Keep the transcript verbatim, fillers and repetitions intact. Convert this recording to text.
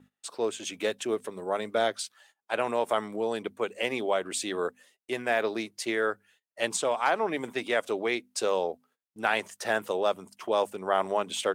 as close as you get to it from the running backs. I don't know if I'm willing to put any wide receiver in that elite tier. And so I don't even think you have to wait till ninth, tenth, eleventh, twelfth in round one to start